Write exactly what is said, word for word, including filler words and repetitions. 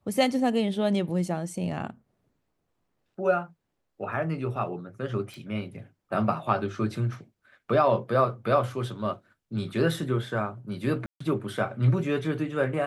我现在就算跟你说，你也不会相信啊。不呀，我还是那句话，我们分手体面一点，咱们把话都说清楚，不要不要不要说什么你觉得是就是啊，你觉得不是就不是啊，你不觉得这是对这段恋爱？